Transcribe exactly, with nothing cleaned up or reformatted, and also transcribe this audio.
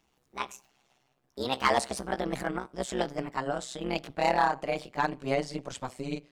Εντάξει. Είναι καλός και στο πρώτο ημίχρονο. Δεν σου λέω ότι δεν είναι καλός. Είναι εκεί πέρα, τρέχει, κάνει, πιέζει, προσπαθεί.